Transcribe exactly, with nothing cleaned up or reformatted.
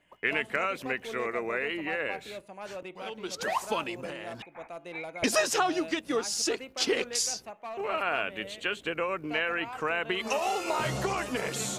In a cosmic sort of way, yes. Well, Mister Funny Man, is this how you get your sick kicks? What? It's just an ordinary crabby... Oh, my goodness!